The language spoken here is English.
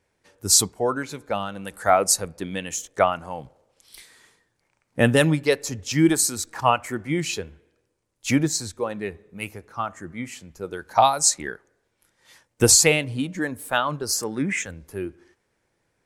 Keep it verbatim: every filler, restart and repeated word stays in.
The supporters have gone and the crowds have diminished, gone home. And then we get to Judas's contribution. Judas is going to make a contribution to their cause here. The Sanhedrin found a solution to